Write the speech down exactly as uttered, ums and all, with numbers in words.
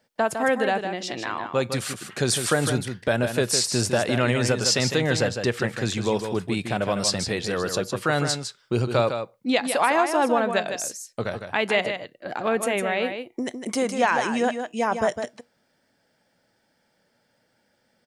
That's, That's part, part of the definition, definition now. Like, because like, friends, friends with benefits, benefits, does that, you know what I mean? Is that the same thing, or is that different? Because you both would be kind of on the same page there, where it's like, we're friends, we hook up. Yeah, so I also had one of those. Okay. I did. I would say, right? Did, yeah. Yeah, but...